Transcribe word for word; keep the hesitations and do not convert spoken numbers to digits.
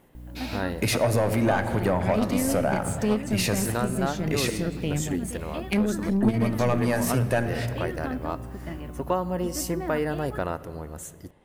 és az a világ hogyan hat vissza rám. És ez és úgymond valamilyen szinten